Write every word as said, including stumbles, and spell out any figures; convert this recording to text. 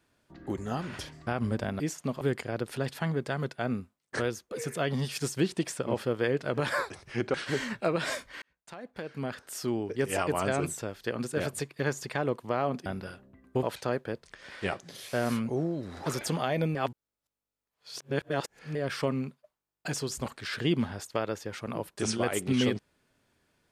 Guten Abend. Abend miteinander. Ist noch wir gerade, vielleicht fangen wir damit an, weil es ist jetzt eigentlich nicht das Wichtigste auf der Welt, aber, aber Typepad macht zu. Jetzt, ja, jetzt ernsthaft. Ja. Und das ja. F S C K-Log war und andere auf Typepad. Ja. Ähm, oh. Also zum einen, ja, ja schon, als du es noch geschrieben hast, war das ja schon auf den letzten Metern.